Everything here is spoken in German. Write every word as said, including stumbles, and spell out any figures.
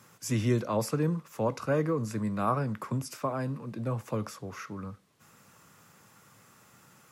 Sie hielt außerdem Vorträge und Seminare in Kunstvereinen und in der Volkshochschule.